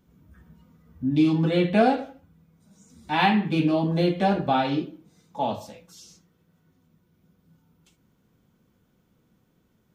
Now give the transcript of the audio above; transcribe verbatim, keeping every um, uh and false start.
numerator and denominator by cos x.